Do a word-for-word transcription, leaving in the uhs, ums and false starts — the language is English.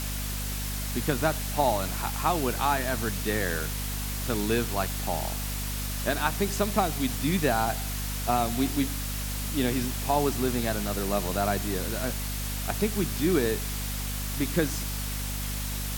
Because that's Paul, and how would I ever dare to live like Paul? And I think sometimes we do that. Um, we, we, you know, he's, Paul was living at another level, that idea. I, I think we do it because